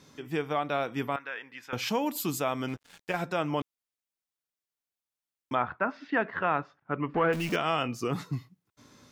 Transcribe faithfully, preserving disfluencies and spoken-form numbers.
wir waren da, wir waren da in dieser Show zusammen. Der hat da ein Monat gemacht. Das ist ja krass. Hat mir vorher nie geahnt. So.